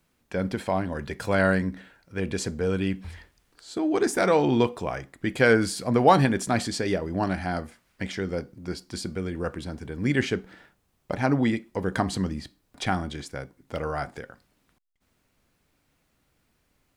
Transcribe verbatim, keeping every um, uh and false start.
identifying or declaring their disability. So what does that all look like? Because on the one hand, it's nice to say, yeah, we want to have, make sure that this disability represented in leadership, but how do we overcome some of these challenges that, that are out there?